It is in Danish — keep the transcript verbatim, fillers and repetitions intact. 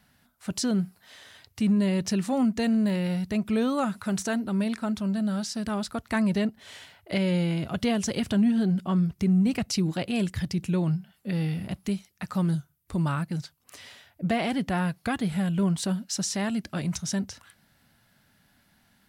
for tiden. Din øh, telefon, den, øh, den gløder konstant, og mailkontoen, den er også, der er også godt gang i den. Øh, og det er altså efter nyheden om det negative realkreditlån, øh, at det er kommet på markedet. Hvad er det, der gør det her lån så, så særligt og interessant?